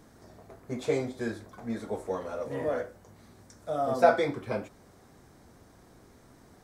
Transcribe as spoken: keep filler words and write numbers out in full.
He changed his musical format a little bit. Right. Um, it's not being pretentious.